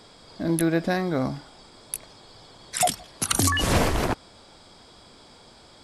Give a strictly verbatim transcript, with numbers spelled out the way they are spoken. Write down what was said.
and do the tango.